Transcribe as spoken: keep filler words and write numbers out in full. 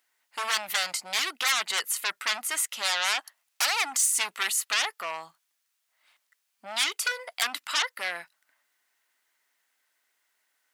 who invent new gadgets for Princess Cara and Super Sparkle. Newton and Parker.